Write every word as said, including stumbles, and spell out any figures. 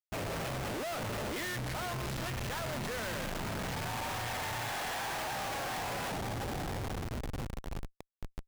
Look, here comes the Challenger.